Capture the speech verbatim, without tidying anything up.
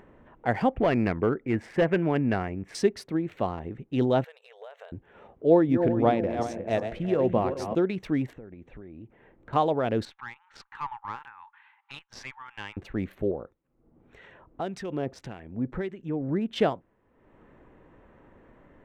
Our helpline number is seven one nine, six three five, one one one one, or you can write us at P O Box thirty-three thirty-three, Colorado Springs, Colorado, eight zero nine three four. Until next time, we pray that you'll reach out